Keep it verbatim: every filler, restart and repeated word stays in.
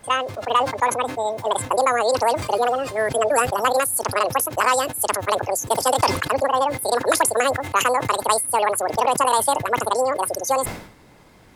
Fran, un funeral con todos los honores que él merece. También vamos a vivir nuestro duelo, pero el día de mañana no tengan duda que las lágrimas se transformarán en fuerza, la rabia se transformará en compromiso. Desde el director hasta el último carabinero seguiremos con más fuerza y con más ahínco trabajando para que este país sea un lugar más seguro. Quiero aprovechar de agradecer las muestras de cariño de las instituciones,